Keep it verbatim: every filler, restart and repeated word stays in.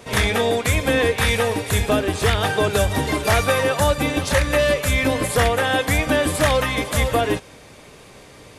ایرونیم ایرون تیپر جنگالا خبر آدین چله ایرون ساربیم ساری تیپر